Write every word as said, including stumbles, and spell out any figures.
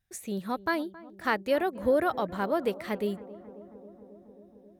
ସିଂହ ପାଇଁ ଖାଦ୍ୟର ଘୋର ଅଭାବ ଦେଖାଦେଇ